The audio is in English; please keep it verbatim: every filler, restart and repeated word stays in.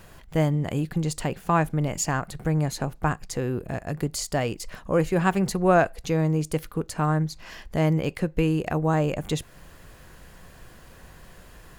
then you can just take five minutes out to bring yourself back to a, a good state. Or if you're having to work during these difficult times, then it could be a way of just